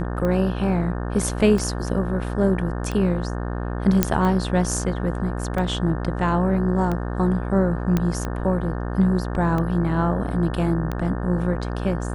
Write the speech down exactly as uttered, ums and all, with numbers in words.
gray hair. His face was overflowed with tears, and his eyes rested with an expression of devouring love on her whom he supported, and whose brow he now and again bent over to kiss.